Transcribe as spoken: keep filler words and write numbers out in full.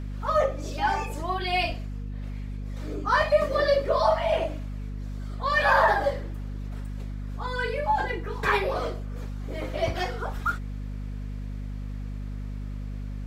Oh, jeez! Stop rolling! I didn't want to go me! Oh, yeah! Oh, you want to go me!